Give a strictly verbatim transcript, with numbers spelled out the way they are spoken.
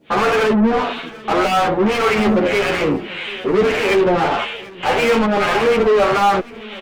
அமல்களையும் அல்லாஹ் துனியாவுடைய பக்திகளையும் உயிர்க்கின்றார். அதிகமான நன்மைகளை அல்லாஹ்